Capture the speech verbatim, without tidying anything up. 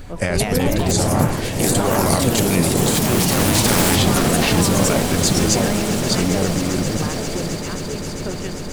as big as our opportunities, as well as activities. So you got to be